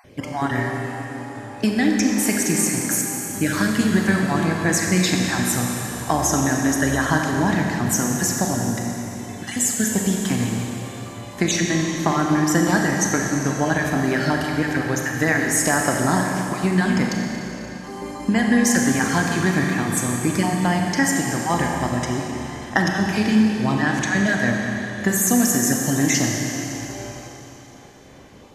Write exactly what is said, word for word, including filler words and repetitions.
Water. In nineteen sixty-six, Yahagi River Water Preservation Council, also known as the Yahagi Water Council, was formed. This was the beginning. Fishermen, farmers, and others for whom the water from the Yahagi River was the very staff of life were united. Members of the Yahagi River Council began by testing the water quality and locating, one after another, the sources of pollution.